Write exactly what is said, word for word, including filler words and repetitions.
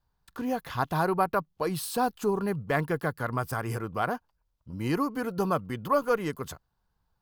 सक्रिय खाताहरूबाट पैसा चोर्ने ब्याङ्कका कर्मचारीहरूद्वारा मेरो विरुद्धमा विद्रोह गरिएको छ।